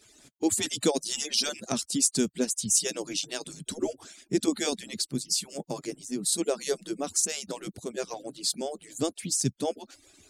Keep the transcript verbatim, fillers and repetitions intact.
Ophélie Cordier, jeune artiste plasticienne originaire de Toulon, est au cœur d'une exposition organisée au Solarium de Marseille dans le premier arrondissement du vingt-huit septembre